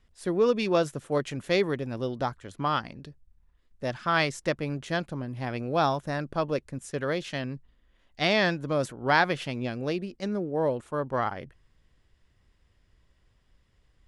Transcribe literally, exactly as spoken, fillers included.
Sir Willoughby was the fortune favourite in the little doctor's mind. That high-stepping gentleman having wealth and public consideration, and the most ravishing young lady in the world for a bride.